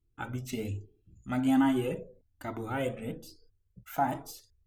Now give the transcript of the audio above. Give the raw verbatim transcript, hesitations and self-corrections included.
abicel ma gin aye carbohydrate, fat